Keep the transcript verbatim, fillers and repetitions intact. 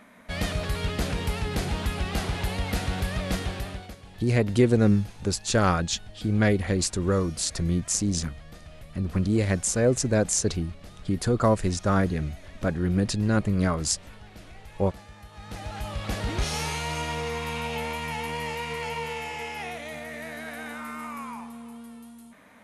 He had given them this charge, he made haste to Rhodes to meet Caesar. And when he had sailed to that city, he took off his diadem, but remitted nothing else. Or